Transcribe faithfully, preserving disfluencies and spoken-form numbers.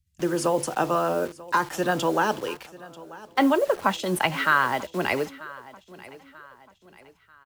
the result of a accidental lab leak. And one of the questions I had when I was